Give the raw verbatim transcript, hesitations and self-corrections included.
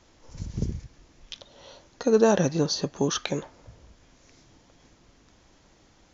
когда родился пушкин